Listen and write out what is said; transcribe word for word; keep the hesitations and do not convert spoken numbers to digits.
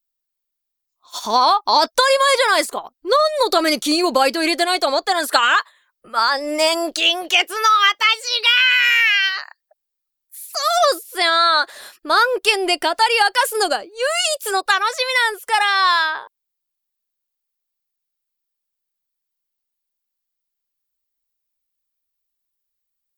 はあ、当たり前じゃないですか。何のために金曜バイト入れてないと思ってるんですか？万年金欠の私がそうっすよ。満件で語り明かすのが唯一の楽しみなんすから。